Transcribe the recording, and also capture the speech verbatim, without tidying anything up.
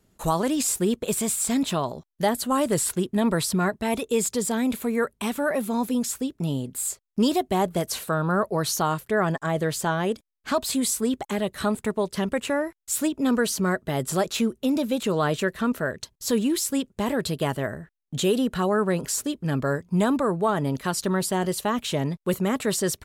Quality sleep is essential. That's why the Sleep Number Smart Bed is designed for your ever-evolving sleep needs. Need a bed that's firmer or softer on either side? Helps you sleep at a comfortable temperature? Sleep Number Smart Beds let you individualize your comfort, so you sleep better together. J D Power ranks Sleep Number number one in customer satisfaction with mattresses